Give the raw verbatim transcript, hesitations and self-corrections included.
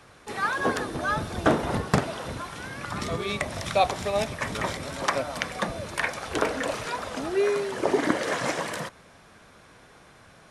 Are we stopping for lunch? Okay.